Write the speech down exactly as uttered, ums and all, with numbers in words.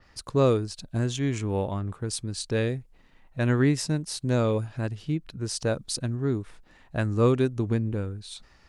was closed as usual on Christmas Day, and a recent snow had heaped the steps and roof and loaded the windows.